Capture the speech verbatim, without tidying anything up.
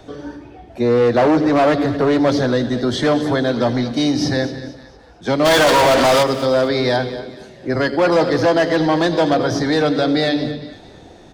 que la última vez que estuvimos en la institución fue en el dos mil quince. Yo no era gobernador todavía y recuerdo que ya en aquel momento me recibieron también